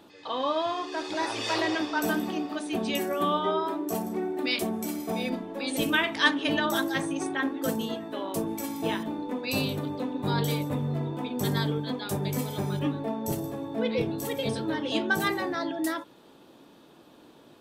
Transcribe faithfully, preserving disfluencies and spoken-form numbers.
Oh, kaklase pala ng pamangkin ko si Jerome. May, may, may si Mark Angelo ang assistant ko dito. Yeah. May tumali. May nanalo na daw. Kahit walang ano. Pwede, pwede sumali. Yung mga nanalo na